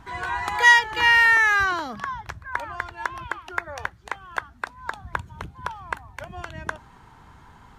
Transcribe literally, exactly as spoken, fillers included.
Good girl. Come on, Emma. Good girl. Come on, Emma.